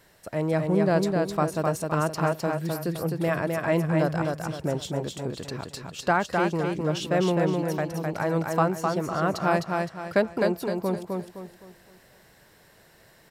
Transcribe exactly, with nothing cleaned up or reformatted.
Ein Jahrhundert Hochwasser das Ahrtal verwüstet und mehr als hundertachtzig Menschen getötet hat. Starkregen und Überschwemmungen wie zweitausendeinundzwanzig im Ahrtal könnten in Zukunft